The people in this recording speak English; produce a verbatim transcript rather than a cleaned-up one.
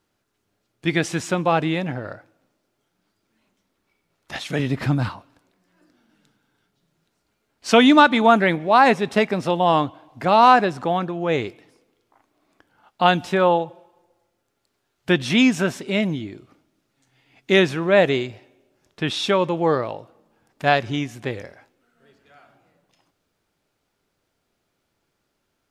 Because there's somebody in her that's ready to come out. So you might be wondering, why has it taken so long? God is going to wait until the Jesus in you is ready to show the world that he's there.